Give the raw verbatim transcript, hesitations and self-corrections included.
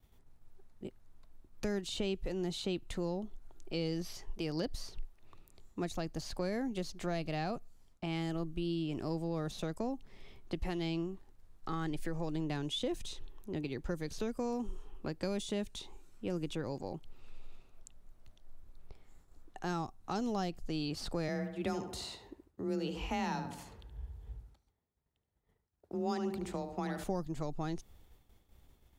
The third shape in the shape tool is the ellipse. Much like the square, just drag it out and it'll be an oval or a circle depending on if you're holding down shift. You'll get your perfect circle. Let go of shift, you'll get your oval. Now, unlike the square, you don't really have one control point or four control points.